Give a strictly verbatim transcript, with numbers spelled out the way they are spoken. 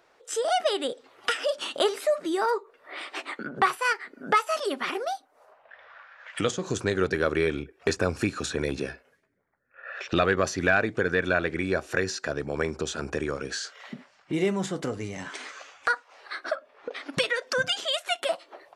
¡Chévere! ¡Él subió! ¿Vas a... vas a llevarme? Los ojos negros de Gabriel están fijos en ella. La ve vacilar y perder la alegría fresca de momentos anteriores. Iremos otro día. Ah, pero tú dijiste que...